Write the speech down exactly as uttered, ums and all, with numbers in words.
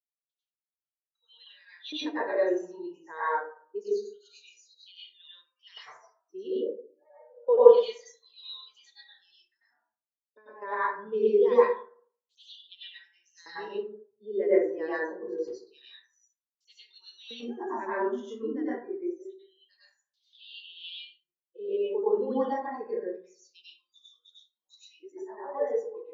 Questa per la visibilità de sus sucesos, ¿sí? Porque para mediar y la enseñanza de los estudiantes. Hagamos una de esas preguntas, formula para que reflexionemos nosotros.